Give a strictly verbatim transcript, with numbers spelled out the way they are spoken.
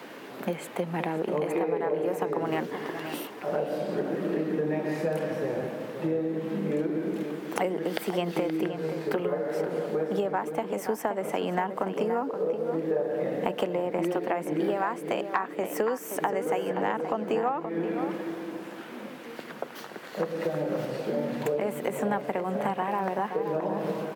este marav- esta maravillosa comunión. El, el siguiente título, ¿llevaste a Jesús a desayunar contigo? Hay que leer esto otra vez. ¿Llevaste a Jesús a desayunar contigo? Es, es una pregunta rara, ¿verdad?